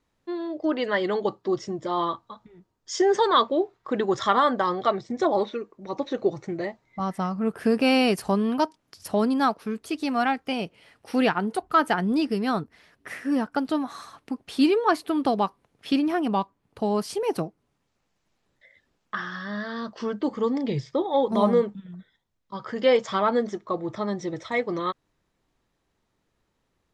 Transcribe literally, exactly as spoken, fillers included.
콩굴이나 이런 것도 진짜 아 음. 신선하고 그리고 잘하는데 안 가면 진짜 맛없을 맛없을 것 같은데. 맞아. 그리고 그게 전 같, 전이나 굴튀김을 할 때 굴이 안쪽까지 안 익으면 그 약간 좀, 하, 뭐 비린 맛이 좀 더 막, 비린 향이 막 더 심해져. 아, 굴도 그런 게 있어? 어, 어. 나는 음. 아, 그게 잘하는 집과 못하는 집의 차이구나.